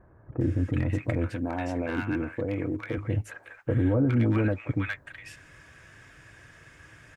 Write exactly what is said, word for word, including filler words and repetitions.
que dicen que no se parece nada a la del videojuego, etcétera. Pero igual es muy buena actriz.